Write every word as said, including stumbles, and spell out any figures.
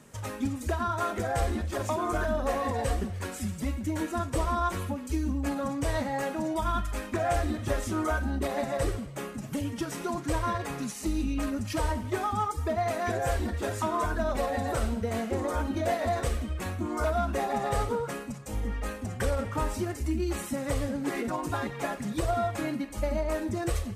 You've got girl, you're just oh, no. See, victims are gone for you no matter what. Girl, you're just run dead. They just don't like to see you try your best. Girl, you're just oh, run no. dead. Run dead, run dead, run dead. Girl, cause you're decent. They don't like that you're independent.